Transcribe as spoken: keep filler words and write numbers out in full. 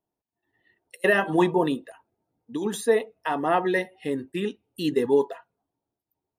Era muy bonita, dulce, amable, gentil y devota.